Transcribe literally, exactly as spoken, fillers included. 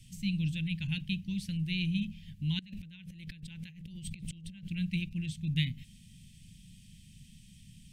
सिंह गुर्जर ने कहा कि कोई संदेही मादक पदार्थ लेकर जाता है तो उसकी सूचना तुरंत ही पुलिस को दें।